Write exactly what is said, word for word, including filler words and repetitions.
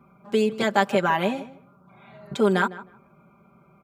ပေးပြသခဲ့ပါတယ်ထို့နောက်